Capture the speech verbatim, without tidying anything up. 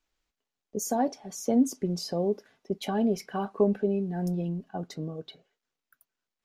The site has since been sold to Chinese car company Nanjing Automotive.